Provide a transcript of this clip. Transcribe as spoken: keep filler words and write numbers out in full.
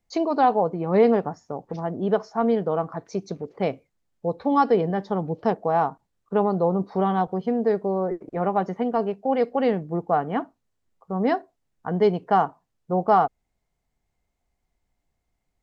친구들하고 어디 여행을 갔어. 그럼 한 이 박 삼 일 너랑 같이 있지 못해. 뭐 통화도 옛날처럼 못 할 거야. 그러면 너는 불안하고 힘들고 여러 가지 생각이 꼬리에 꼬리를 물 거 아니야? 그러면 안 되니까 너가